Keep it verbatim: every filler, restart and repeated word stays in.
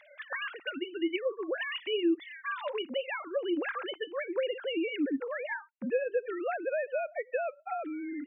But if you were wax you, I always make out really well. It's a great way to clean your inventory out. This is the line that I picked up. Um,